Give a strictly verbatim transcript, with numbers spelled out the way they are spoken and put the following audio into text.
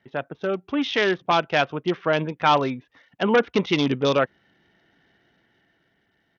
This episode, please share this podcast with your friends and colleagues, and let's continue to build our